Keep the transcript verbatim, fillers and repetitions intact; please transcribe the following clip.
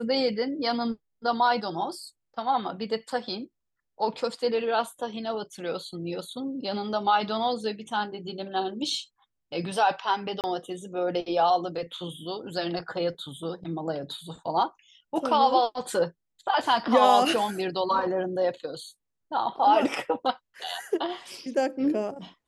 tatlıda yedin. Yanında maydanoz. Tamam mı? Bir de tahin. O köfteleri biraz tahine batırıyorsun diyorsun. Yanında maydanoz ve bir tane de dilimlenmiş e, güzel pembe domatesi böyle yağlı ve tuzlu. Üzerine kaya tuzu, Himalaya tuzu falan. Bu Tamam. kahvaltı. Zaten Ya kahvaltı on bir dolarlarında yapıyorsun. Tamam ama harika. bir dakika.